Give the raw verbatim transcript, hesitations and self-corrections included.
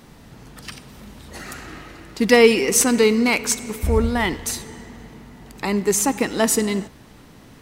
Today is Sunday next before Lent, and the second lesson in